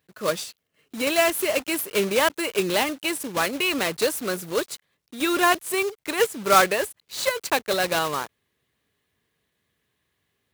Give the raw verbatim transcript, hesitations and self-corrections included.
خوش ییٚلہ اسہ أکس انڈیا تہٕ انگلینڈ کس ون ڈے میچس منٛز وُچھ یووراج سنگھ کرس براڈس شےٚ چھکہٕ لگاوان۔